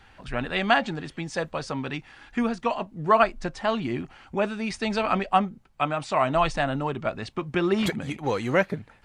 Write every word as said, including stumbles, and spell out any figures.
around it. They imagine that it's been said by somebody who has got a right to tell you whether these things are. I mean, I'm. I mean, I'm sorry. I know I sound annoyed about this, but believe me. You, what you reckon?